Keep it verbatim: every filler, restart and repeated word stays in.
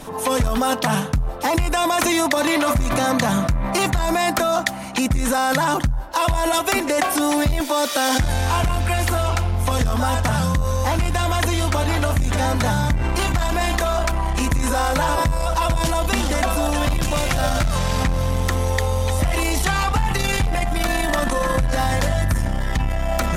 for your matter. Anytime I see you, body no fit calm down. If I meant to, it is allowed. Our loving day too important. I don't crazy so for your matter. Anytime I see you, body no fit calm down. If I meant to, it is allowed. Our loving day too important. Say this your body make me want go direct.